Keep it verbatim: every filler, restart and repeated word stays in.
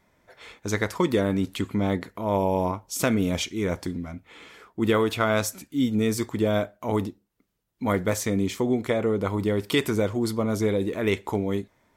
ezeket hogy jelenítjük meg a személyes életünkben. Ugye, hogyha ezt így nézzük, ugye, ahogy majd beszélni is fogunk erről, de ugye, hogy kétezer-húszban azért egy elég komoly